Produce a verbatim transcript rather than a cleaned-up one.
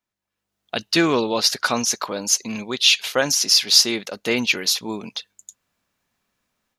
A duel was the consequence, in which Francis received a dangerous wound.